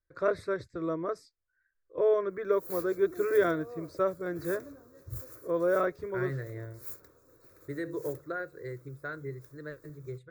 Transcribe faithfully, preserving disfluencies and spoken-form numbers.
karşılaştırılamaz. O onu bir lokmada götürür yani timsah bence. Olaya hakim olur. Aynen ya. Bir de bu otlar e, timsahın derisini bence geçmez.